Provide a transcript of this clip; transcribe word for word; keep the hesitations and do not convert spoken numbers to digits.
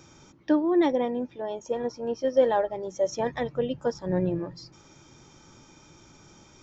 Tuvo una gran influencia en los inicios de la organización Alcohólicos Anónimos.